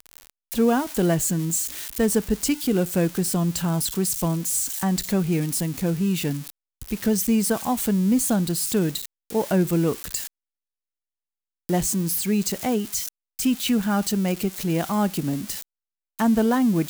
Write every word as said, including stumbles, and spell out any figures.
Throughout the lessons, there's a particular focus on task response and coherence and cohesion, because these are often misunderstood or overlooked. Lessons three to eight teach you how to make a clear argument, and the language